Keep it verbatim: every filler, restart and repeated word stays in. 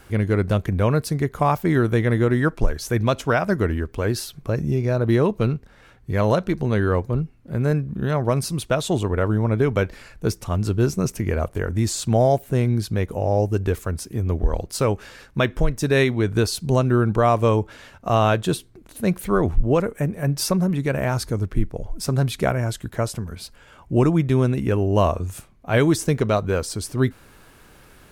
Going to go to Dunkin' Donuts and get coffee, or are they going to go to your place? They'd much rather go to your place, but you got to be open. You got to let people know you're open, and then, you know, run some specials or whatever you want to do. But there's tons of business to get out there. These small things make all the difference in the world. So my point today with this Blunder and Bravo, uh, just think through what, and, and sometimes you got to ask other people. Sometimes you got to ask your customers, what are we doing that you love? I always think about this. There's three